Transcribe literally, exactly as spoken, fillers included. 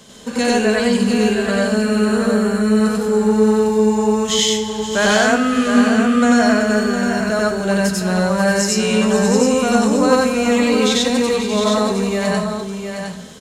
كالعهن المنفوش فأما من ثقلت موازينه فهو في عيشة راضية